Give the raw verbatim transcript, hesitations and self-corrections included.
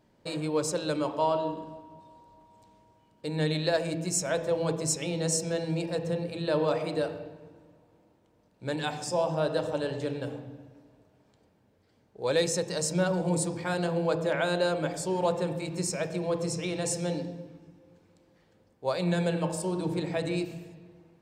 عليه وسلم قال: إن لله تسعة وتسعين اسما مئة إلا واحدة من أحصاها دخل الجنة. وليست أسماؤه سبحانه وتعالى محصورة في تسعة وتسعين اسما، وإنما المقصود في الحديث